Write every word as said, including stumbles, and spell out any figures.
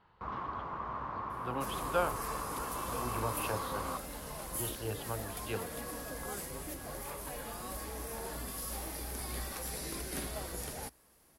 Да мы всегда будем общаться, если я смогу сделать.